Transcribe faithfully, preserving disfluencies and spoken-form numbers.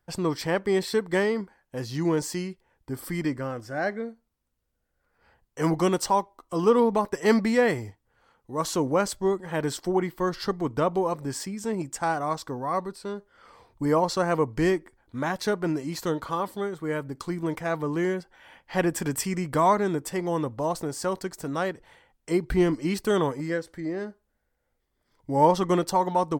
national championship game as U N C defeated Gonzaga. And we're going to talk a little about the N B A. Russell Westbrook had his forty-first triple-double of the season. He tied Oscar Robertson. We also have a big matchup in the Eastern Conference. We have the Cleveland Cavaliers headed to the T D Garden to take on the Boston Celtics tonight, eight p.m. Eastern on E S P N. We're also going to talk about the